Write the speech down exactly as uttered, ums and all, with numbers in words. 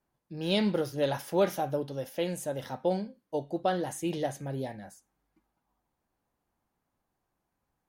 Miembros de las Fuerzas de Autodefensa de Japón ocupan las Islas Marianas.